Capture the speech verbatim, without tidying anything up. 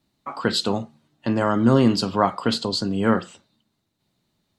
crystal, and there are millions of rock crystals in the earth.